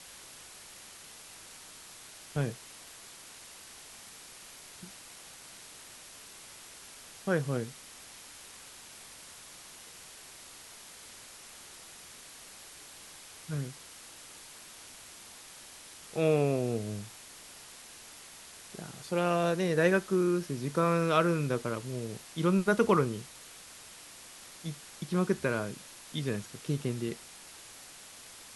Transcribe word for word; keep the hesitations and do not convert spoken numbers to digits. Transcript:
はい。はいはい。はい。おー。いや、それはね、大学生時間あるんだから、もう、いろんなところにい行きまくったらいいじゃないですか、経験で。